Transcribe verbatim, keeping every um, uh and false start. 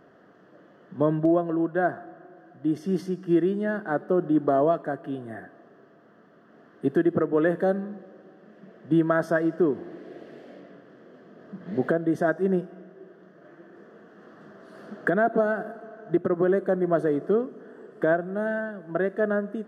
membuang ludah di sisi kirinya atau di bawah kakinya. Itu diperbolehkan di masa itu, bukan di saat ini. Kenapa diperbolehkan di masa itu? Karena mereka nanti